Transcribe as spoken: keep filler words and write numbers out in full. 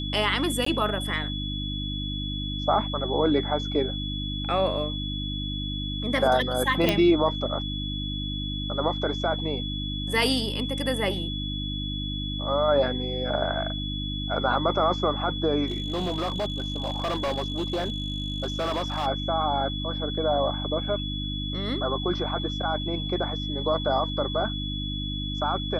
آه عامل زي بره فعلا. صح، ما انا بقول لك حاسس كده. اه اه. انت ده بتتغدى انا الساعه اتنين كام؟ دي بفطر اصلا. انا بفطر الساعه اتنين. زيي، انت كده زيي. اه يعني آه، انا عامه اصلا حد نومه ملخبط، بس مؤخرا بقى مظبوط يعني. بس انا بصحى على الساعه اتناشر كده او حداشر. امم. ما باكلش لحد الساعه اتنين كده، احس اني جوعت افطر بقى. ساعات